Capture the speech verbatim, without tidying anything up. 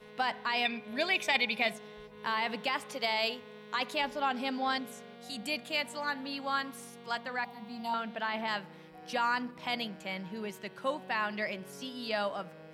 But I am really excited because I have a guest today. I canceled on him once. He did cancel on me once. Let the record be known. But I have John Pennington, who is the co-founder and C E O of